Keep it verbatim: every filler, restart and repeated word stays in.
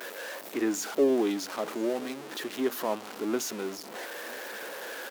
It is always heartwarming to hear from the listeners